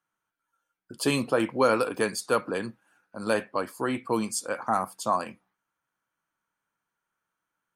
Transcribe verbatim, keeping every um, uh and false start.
The team played well against Dublin and led by three points at half-time.